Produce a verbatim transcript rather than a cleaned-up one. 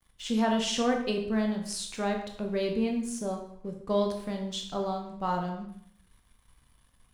She had a short apron of striped Arabian silk with gold fringe along bottom.